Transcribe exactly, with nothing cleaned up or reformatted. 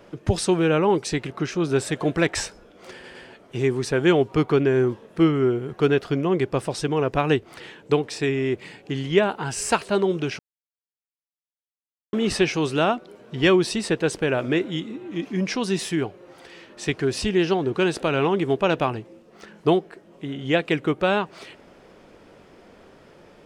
Pour sauver la langue, c'est quelque chose d'assez complexe. Et vous savez, on peut connaître, peut connaître une langue et pas forcément la parler. Donc c'est, il y a un certain nombre de choses. Parmi ces choses-là, il y a aussi cet aspect-là. Mais une chose est sûre, c'est que si les gens ne connaissent pas la langue, ils ne vont pas la parler. Donc il y a quelque part